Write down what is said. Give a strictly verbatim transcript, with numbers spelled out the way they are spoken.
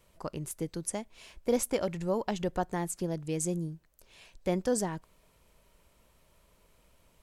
jako instituce tresty od dvou až do patnácti let vězení. Tento zákon